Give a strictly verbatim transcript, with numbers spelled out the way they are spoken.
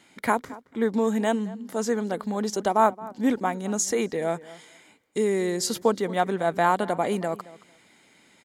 kapløb mod hinanden, for at se, hvem der kom hurtigst. Og der var vildt mange inde at se det, og øh, så spurgte de, om jeg ville være vært, og der var en, der var